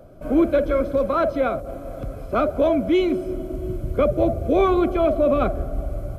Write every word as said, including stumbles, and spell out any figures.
Putea Ceoslovacia s-a convins că poporul ceoslovac